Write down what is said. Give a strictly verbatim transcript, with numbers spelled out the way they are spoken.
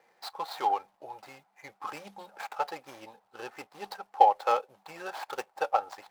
Diskussion um die hybriden Strategien revidierte Porter diese strikte Ansicht